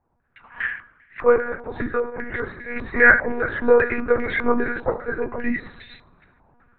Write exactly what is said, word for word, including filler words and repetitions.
Fue depositado en mi residencia en la ciudad internacional de Los Ángeles, París.